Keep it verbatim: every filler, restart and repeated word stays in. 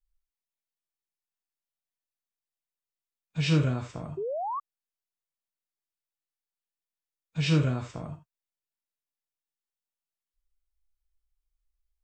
A girafa. A girafa.